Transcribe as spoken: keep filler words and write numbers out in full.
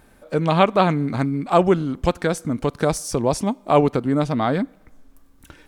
النهارده هن, هن اول بودكاست من بودكاست الوصله او تدوينه سمعيه.